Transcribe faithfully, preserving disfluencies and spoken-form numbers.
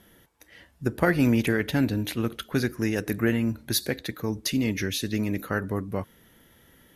The parking meter attendant looked quizzically at the grinning, bespectacled teenager sitting in a cardboard box.